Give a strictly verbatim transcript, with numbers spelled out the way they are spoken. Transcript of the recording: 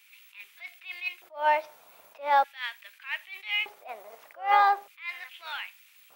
and put them in force to help out the carpenters and the squirrels and the floors.